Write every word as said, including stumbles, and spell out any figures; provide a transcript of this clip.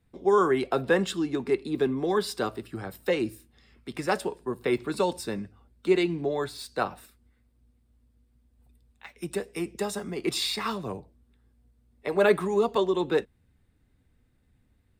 Don't worry, eventually you'll get even more stuff if you have faith, because that's what faith results in, getting more stuff. It, it doesn't make, it's shallow. And when I grew up a little bit,